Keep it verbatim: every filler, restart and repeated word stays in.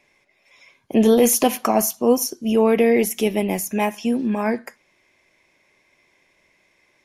In the list of Gospels, the order is given as Matthew, Mark,